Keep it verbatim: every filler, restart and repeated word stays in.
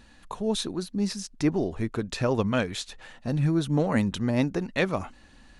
Of course, it was Missus Dibble who could tell the most, and who was more in demand than ever.